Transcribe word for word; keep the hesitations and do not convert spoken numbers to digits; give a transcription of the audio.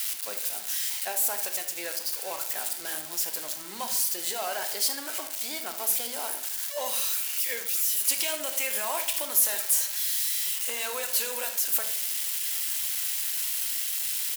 pojkvän. Jag har sagt att jag inte vill att de ska åka, men hon säger att de måste göra. Jag känner mig uppgiven. Vad ska jag göra? Åh, oh, gud. Jag tycker ändå att det är rart på något sätt. Eh, och jag tror att...